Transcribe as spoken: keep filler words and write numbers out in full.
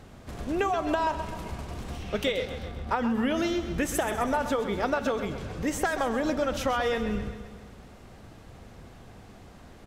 No, I'm not. Okay, I'm really, this time, I'm not joking, I'm not joking. This time I'm really gonna try and